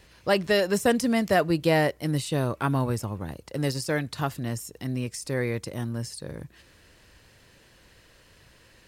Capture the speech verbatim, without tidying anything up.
Like the, the sentiment that we get in the show, I'm always all right. And there's a certain toughness in the exterior to Ann Lister.